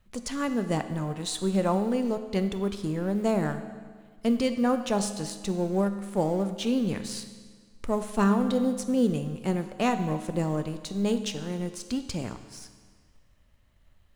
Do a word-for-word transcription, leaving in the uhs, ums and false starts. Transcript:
At the time of that notice we had only looked into it here and there, and did no justice to a work full of genius, profound in its meaning and of admirable fidelity to nature in its details.